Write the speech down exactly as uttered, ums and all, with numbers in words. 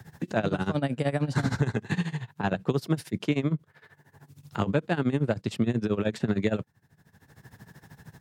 אנחנו נגיע גם לשם. על הקורס מפיקים, הרבה פעמים, ואת תשמעי את זה אולי כשנגיע